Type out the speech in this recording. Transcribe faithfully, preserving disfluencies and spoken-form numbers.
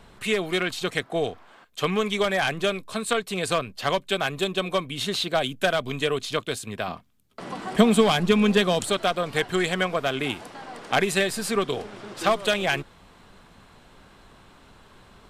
피해 우려를 지적했고 전문기관의 안전 컨설팅에선 작업 전 안전점검 미실시가 잇따라 문제로 지적됐습니다. 평소 안전 문제가 없었다던 대표의 해명과 달리 아리셀 스스로도 사업장이 안